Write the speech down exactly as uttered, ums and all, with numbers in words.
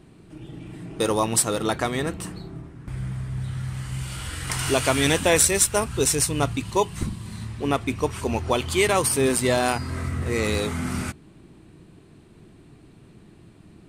Pero vamos a ver la camioneta. La camioneta es esta, pues es una pick-up, una pick-up como cualquiera. Ustedes ya eh,